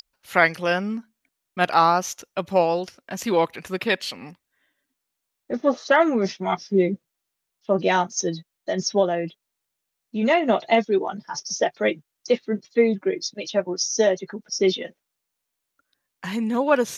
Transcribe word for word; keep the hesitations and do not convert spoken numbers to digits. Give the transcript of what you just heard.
Franklin? Matt asked, appalled, as he walked into the kitchen. It's a sandwich, Matthew, Froggy answered, then swallowed. You know not everyone has to separate different food groups from each other with surgical precision. I know what a